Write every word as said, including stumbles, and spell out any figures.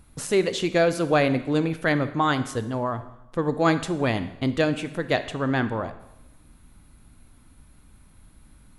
We'll see that she goes away in a gloomy frame of mind, said Nora, for we're going to win, and don't you forget to remember it.